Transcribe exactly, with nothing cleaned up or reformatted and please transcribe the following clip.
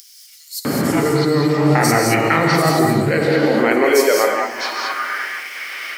and I will answer to the best of my knowledge and ability.